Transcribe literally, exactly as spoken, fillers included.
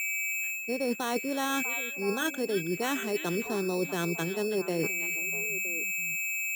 你哋快啲啦，姨媽佢哋而家喺錦上路站等緊你哋。